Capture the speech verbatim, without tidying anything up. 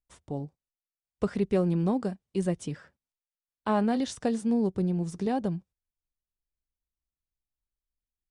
в пол. Похрипел немного и затих. А она лишь скользнула по нему взглядом,